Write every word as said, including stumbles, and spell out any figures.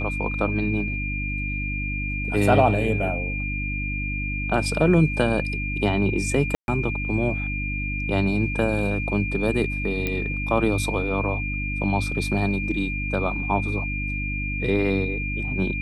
يعرفوا اكتر مننا. هتسأله على ايه بقى و... اساله انت يعني ازاي كان عندك طموح؟ يعني انت كنت بادئ في قرية صغيرة في مصر اسمها نجريت تبع محافظة، إيه يعني